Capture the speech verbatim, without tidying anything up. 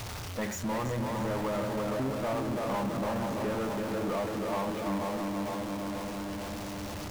Next morning, there were two thousand armed men gathered throughout the army.